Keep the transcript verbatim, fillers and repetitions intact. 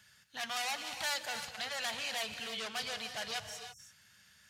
La nueva lista de canciones de la gira incluyó mayoritariamente